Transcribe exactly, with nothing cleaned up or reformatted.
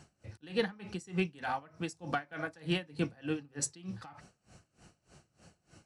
लेकिन हमें किसी भी गिरावट पे इसको बाय करना चाहिए। देखिए वैल्यू इन्वेस्टिंग काफी